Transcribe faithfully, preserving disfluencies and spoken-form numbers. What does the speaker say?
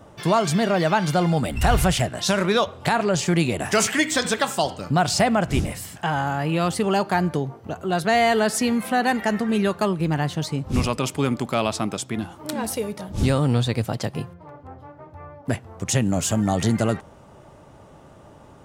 Actuals més rellevants del moment. Fel Feixedes. Servidor. Carles Xuriguera. Jo escric sense cap falta. Mercè Martínez. Uh, jo, si voleu, canto. Les veles s'inflaran, canto millor que el Guimarà, això sí. Nosaltres podem tocar la Santa Espina. Ah, sí, oi tant. Jo no sé què faig aquí. Bé, potser no són els intel·lectuals.